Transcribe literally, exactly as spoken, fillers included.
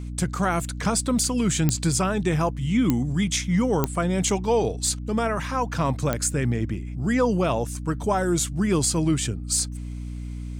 to craft custom solutions designed to help you reach your financial goals, no matter how complex they may be. Real wealth requires real solutions.